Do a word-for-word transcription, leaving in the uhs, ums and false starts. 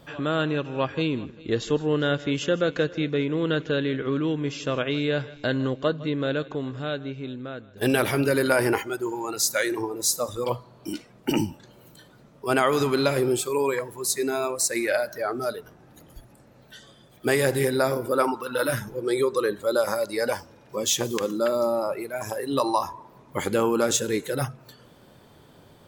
الرحمن الرحيم. يسرنا في شبكة بينونة للعلوم الشرعية أن نقدم لكم هذه المادة. إن الحمد لله نحمده ونستعينه ونستغفره ونعوذ بالله من شرور أنفسنا وسيئات أعمالنا. من يهده الله فلا مضل له ومن يضلل فلا هادي له، وأشهد أن لا إله إلا الله وحده لا شريك له،